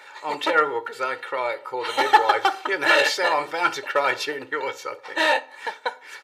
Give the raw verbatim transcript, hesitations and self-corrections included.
I'm terrible because I cry at Call the Midwife, you know, so I'm bound to cry during yours, I think.